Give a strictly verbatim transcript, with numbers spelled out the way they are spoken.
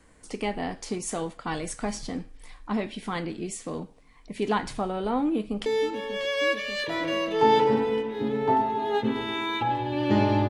together to solve Kylie's question. I hope you find it useful. If you'd like to follow along, you can... You can, you can, you can